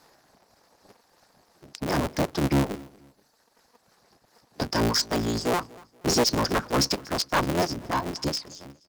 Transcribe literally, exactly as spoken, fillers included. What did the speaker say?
Да, вот эту беру. Потому что ее здесь можно хвостик просто обрезать, да, здесь